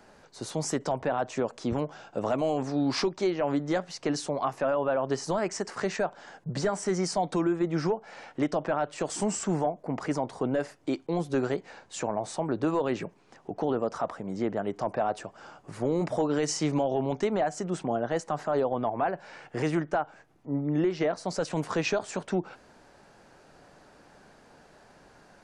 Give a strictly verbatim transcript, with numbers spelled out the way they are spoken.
Ce sont ces températures qui vont vraiment vous choquer, j'ai envie de dire, puisqu'elles sont inférieures aux valeurs des saisons. Avec cette fraîcheur bien saisissante au lever du jour, les températures sont souvent comprises entre neuf et onze degrés sur l'ensemble de vos régions. Au cours de votre après-midi, eh bien, les températures vont progressivement remonter, mais assez doucement. Elles restent inférieures au normal. Résultat, une légère sensation de fraîcheur, surtout